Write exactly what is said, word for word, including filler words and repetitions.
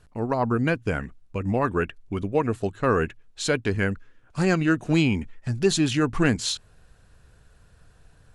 A robber met them, but Margaret, with wonderful courage, said to him, "I am your queen, and this is your prince."